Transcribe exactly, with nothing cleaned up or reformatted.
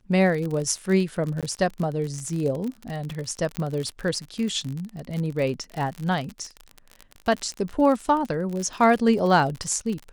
Mary was free from her stepmother's zeal and her stepmother's persecution, at any rate at night, but the poor father was hardly allowed to sleep.